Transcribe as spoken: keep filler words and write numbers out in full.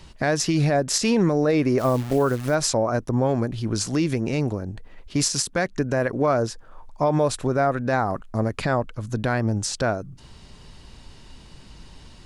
As he had seen Milady on board a vessel at the moment he was leaving England, he suspected that it was, almost without a doubt, on account of the diamond stud.